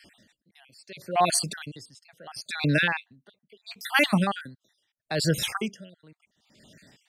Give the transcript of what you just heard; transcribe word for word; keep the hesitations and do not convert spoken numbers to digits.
you know, Steph Rice is doing this and Steph Rice is doing that. But, but you came home as a three-time Olympic